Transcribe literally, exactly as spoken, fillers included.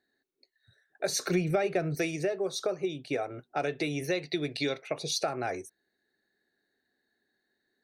Ysgrifai gan ddeuddeg o ysgolheigion ar y deuddeg diwygio'r Protestannaidd.